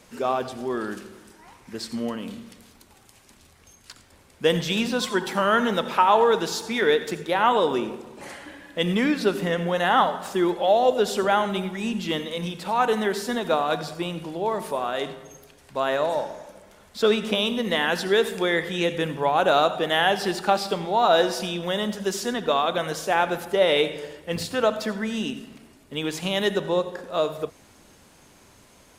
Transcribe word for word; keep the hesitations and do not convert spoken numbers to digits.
God's word this morning. Then Jesus returned in the power of the Spirit to Galilee, and news of him went out through all the surrounding region, and he taught in their synagogues, being glorified by all. So he came to Nazareth, where he had been brought up, and as his custom was, he went into the synagogue on the Sabbath day and stood up to read. And he was handed the book of the